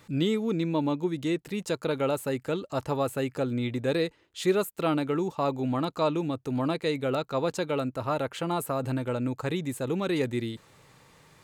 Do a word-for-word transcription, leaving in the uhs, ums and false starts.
ನೀವು ನಿಮ್ಮ ಮಗುವಿಗೆ ತ್ರಿಚಕ್ರಗಳ ಸೈಕಲ್ ಅಥವಾ ಸೈಕಲ್ ನೀಡಿದರೆ, ಶಿರಸ್ತ್ರಾಣಗಳು ಹಾಗೂ ಮೊಣಕಾಲು ಮತ್ತು ಮೊಣಕೈಗಳ ಕವಚಗಳಂತಹ ರಕ್ಷಣಾ ಸಾಧನಗಳನ್ನು ಖರೀದಿಸಲು ಮರೆಯದಿರಿ.